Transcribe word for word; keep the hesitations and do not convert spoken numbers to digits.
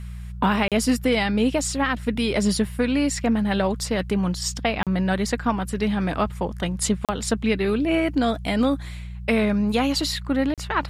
Og jeg synes, det er mega svært, fordi altså, selvfølgelig skal man have lov til at demonstrere, men når det så kommer til det her med opfordring til vold, så bliver det jo lidt noget andet. Øhm, ja, jeg synes sgu, det er lidt svært.